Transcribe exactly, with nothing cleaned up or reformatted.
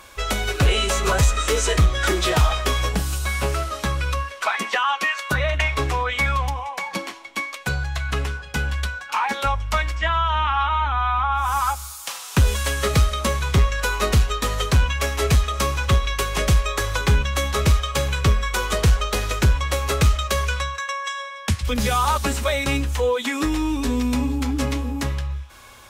Please must visit Punjab. Punjab is waiting for you. I love Punjab. Punjab is waiting for you.